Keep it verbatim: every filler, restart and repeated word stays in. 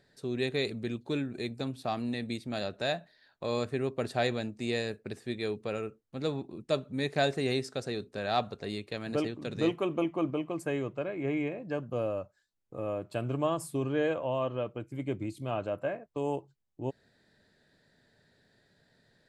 सूर्य के बिल्कुल एकदम सामने बीच में आ जाता है, और फिर वो परछाई बनती है पृथ्वी के ऊपर। और मतलब तब मेरे ख्याल से यही इसका सही उत्तर है। आप बताइए, क्या मैंने सही बिल्कुल उत्तर दिया? बिल्कुल बिल्कुल बिल्कुल सही उत्तर है, यही है। जब अ, अ, चंद्रमा सूर्य और पृथ्वी के बीच में आ जाता है तो वो